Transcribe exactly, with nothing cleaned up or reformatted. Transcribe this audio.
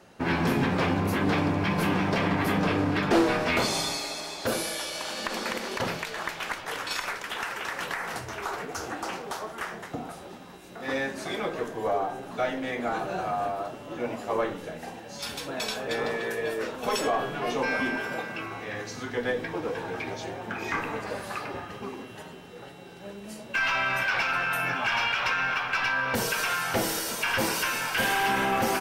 えー、次の曲は題名が非常に可愛い題名です。えー、恋は長期、えー、続けてお届けいたします。